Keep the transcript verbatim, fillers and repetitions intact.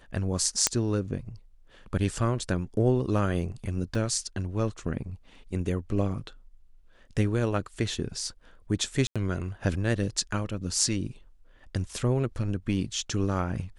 and was still living, but he found them all lying in the dust and weltering in their blood. They were like fishes, which fishermen have netted out of the sea, and thrown upon the beach to lie